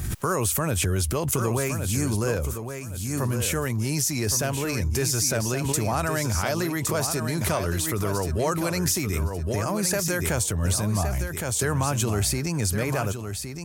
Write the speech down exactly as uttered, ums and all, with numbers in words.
Burrow's furniture is built for Burrow's the way you live. You From live. ensuring easy assembly and disassembly to honoring highly requested new colors for their award-winning seating, they always have their customers in mind. Their modular seating is made out of